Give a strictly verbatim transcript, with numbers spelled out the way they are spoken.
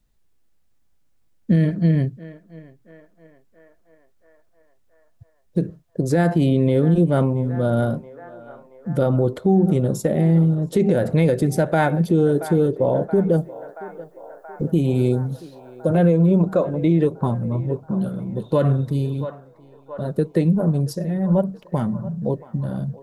Ừ, ừ. Thực, thực ra thì nếu như vào vào, vào mùa thu thì nó sẽ trên cả ngay cả trên Sapa cũng chưa chưa có tuyết đâu. Thế thì còn là nếu như mà cậu mà đi được khoảng một một tuần thì à, tôi tính là mình sẽ mất khoảng một à,